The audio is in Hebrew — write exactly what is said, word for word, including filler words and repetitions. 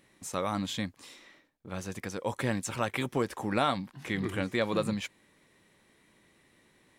עשרה אנשים. ואז הייתי כזה, אוקיי, אני צריך להכיר פה את כולם, כי מבחינתי העבודה זה משפט.